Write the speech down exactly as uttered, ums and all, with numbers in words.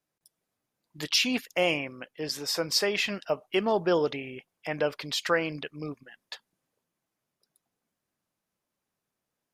The chief aim is the sensation of immobility and of constrained movement.